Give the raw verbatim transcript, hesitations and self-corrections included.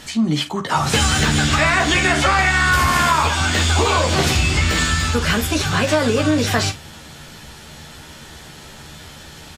ziemlich gut aus. Du kannst nicht weiterleben, ich verstehe.